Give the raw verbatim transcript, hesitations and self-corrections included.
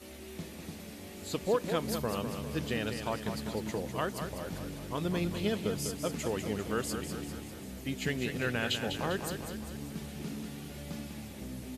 Support comes from the Janice Hawkins Cultural Arts Park on the main campus of Troy University, featuring the International Arts